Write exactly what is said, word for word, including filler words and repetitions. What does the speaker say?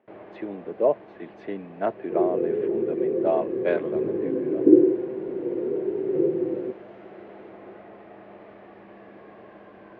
L'educaziun dad oz, il segn natüral e fundamental per la natüra.